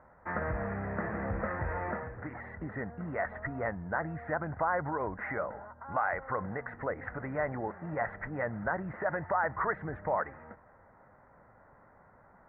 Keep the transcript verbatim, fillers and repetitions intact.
This is an E S P N ninety-seven point five Road Show, live from Nick's Place for the annual E S P N ninety-seven point five Christmas Party.